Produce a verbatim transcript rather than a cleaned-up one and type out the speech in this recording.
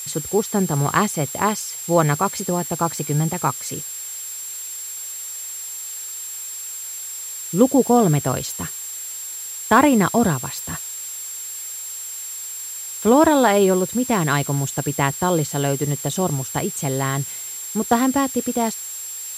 Kustantamo Asset S vuonna kaksituhattakaksikymmentäkaksi. Luku kolmetoista. Tarina oravasta. Floralla ei ollut mitään aikomusta pitää tallissa löytynyttä sormusta itsellään, mutta hän päätti pitää